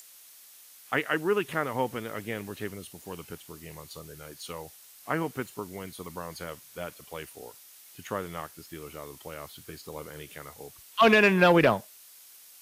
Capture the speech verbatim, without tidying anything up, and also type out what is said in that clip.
I, I really kind of hope, and again, we're taping this before the Pittsburgh game on Sunday night, so I hope Pittsburgh wins so the Browns have that to play for, to try to knock the Steelers out of the playoffs if they still have any kind of hope. Oh, no, no, no, no, we don't.